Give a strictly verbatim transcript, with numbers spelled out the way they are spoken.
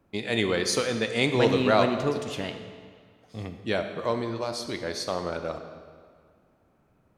Anyway, so in the angle when of the you, route... When you talk to Shane? Mm-hmm. Yeah, I mean, last week I saw him at... Uh,